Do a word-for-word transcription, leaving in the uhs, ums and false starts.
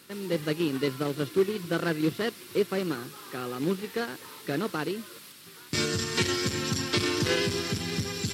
Des d'aquí, des dels estudis de Ràdio set F M, que la música que no pari.